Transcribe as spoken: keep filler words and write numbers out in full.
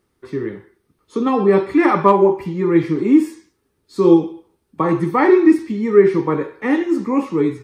criteria. So now we are clear about what P E ratio is. So by dividing this P E ratio by the earnings growth rate,